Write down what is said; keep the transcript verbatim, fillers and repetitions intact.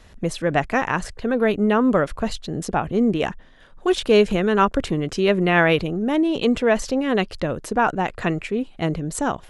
Miss Rebecca asked him a great number of questions about India, which gave him an opportunity of narrating many interesting anecdotes about that country and himself.